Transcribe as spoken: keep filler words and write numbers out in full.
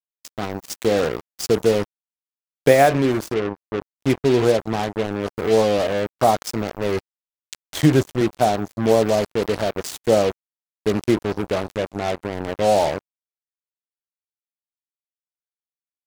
sounds scary. So the bad news is that people who have migraine with aura are approximately two to three times more likely to have a stroke than people who don't have migraine at all.